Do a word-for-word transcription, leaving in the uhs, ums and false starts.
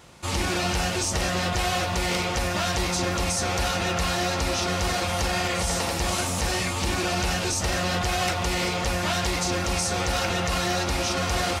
You don't understand about me. I need to be surrounded by unusual things. One thing you don't understand about me. I need to be surrounded by unusual